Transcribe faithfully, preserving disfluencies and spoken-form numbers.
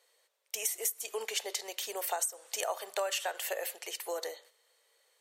Dies ist die ungeschnittene Kinofassung, die auch in Deutschland veröffentlicht wurde.